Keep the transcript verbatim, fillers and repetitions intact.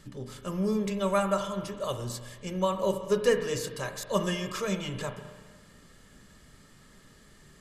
and wounding around a hundred others in one of the deadliest attacks on the Ukrainian capital.